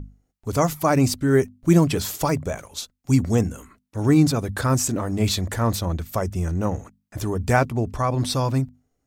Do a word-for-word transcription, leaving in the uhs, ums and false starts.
With our fighting spirit, we don't just fight battles, we win them. Marines are the constant our nation counts on to fight the unknown. And through adaptable problem solving,